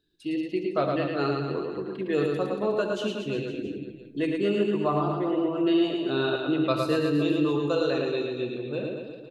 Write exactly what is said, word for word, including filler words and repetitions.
चेस्टिक public transport की व्यवस्था तो बहुत अच्छी थी, लेकिन वहाँ पे उन्होंने अपनी बसेज में लोकल लैंग्वेज में जो है